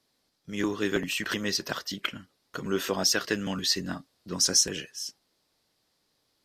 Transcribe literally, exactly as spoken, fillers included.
Mieux aurait valu supprimer cet article, comme le fera certainement le Sénat dans sa sagesse.